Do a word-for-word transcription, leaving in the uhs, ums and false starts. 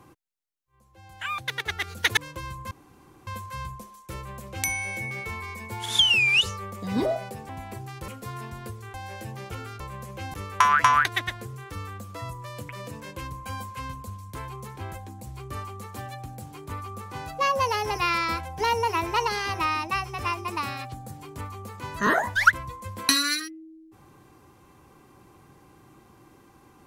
Huh?